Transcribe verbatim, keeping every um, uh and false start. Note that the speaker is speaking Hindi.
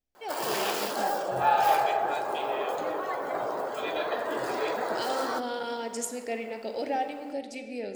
हाँ हाँ, जिसमें करीना का और रानी मुखर्जी भी है